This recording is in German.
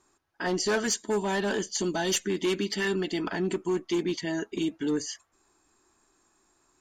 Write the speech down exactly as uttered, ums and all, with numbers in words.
Ein Service Provider ist zum Beispiel Debitel mit dem Angebot Debitel E plus.